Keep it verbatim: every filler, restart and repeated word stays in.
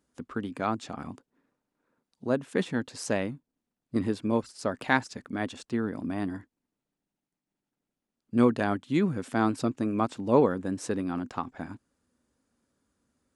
the pretty godchild, led Fisher to say, in his most sarcastic magisterial manner, "No doubt you have found something much lower than sitting on a top hat."